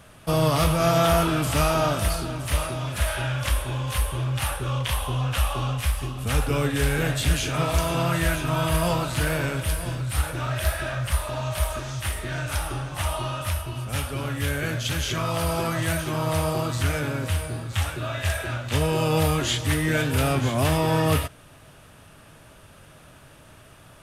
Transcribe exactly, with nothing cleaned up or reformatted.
أبا الفاس فدای چشمای نازت فدای چشمای نازت خشکی لبات